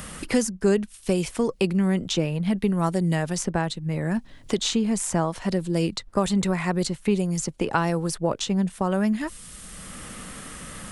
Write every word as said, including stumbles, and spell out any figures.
because good, faithful, ignorant Jane had been rather nervous about Amira, that she herself had of late got into a habit of feeling as if the ayah was watching and following her?